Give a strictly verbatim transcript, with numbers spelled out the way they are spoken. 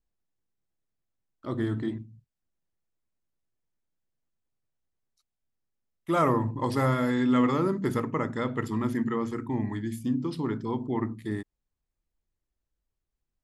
Ok, ok. Claro, o sea, eh, la verdad empezar para cada persona siempre va a ser como muy distinto, sobre todo porque